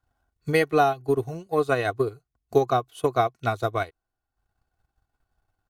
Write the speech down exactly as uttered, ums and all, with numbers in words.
मेब्ला गुरहुं अजायाबो गगाब-सगाब नाजाबाय।